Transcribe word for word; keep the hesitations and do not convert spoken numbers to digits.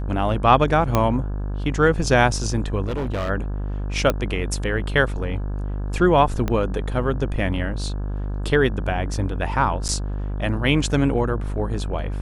When Ali Baba got home, he drove his asses into a little yard, shut the gates very carefully, threw off the wood that covered the panniers, carried the bags into the house, and ranged them in order before his wife.